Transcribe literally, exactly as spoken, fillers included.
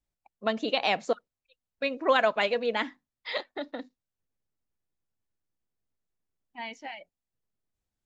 บางทีก็แอบสดวิ่งพรวดออกไปก็มีนะใช่ใช่